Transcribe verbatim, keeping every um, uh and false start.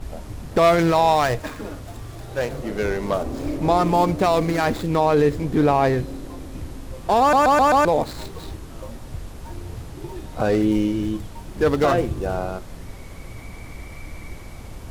Don't lie. Thank you very much. My mom told me I should not listen to liars. I'm lost. Hey. You ever go? Hey, yeah.